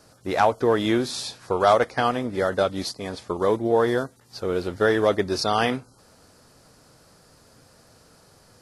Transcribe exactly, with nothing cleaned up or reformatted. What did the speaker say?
The outdoor use for route accounting, the R W stands for Road Warrior, so it is a very rugged design.